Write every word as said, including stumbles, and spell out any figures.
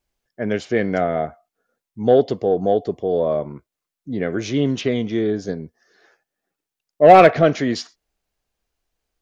And there's been uh, multiple, multiple, um, you know, regime changes, and a lot of countries